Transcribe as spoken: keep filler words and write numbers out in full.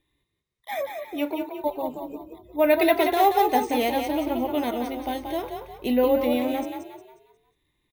Yo como un poco. Bueno, que le faltaba fantasía, era solo trabajo con arroz y palta. Y luego tenía unas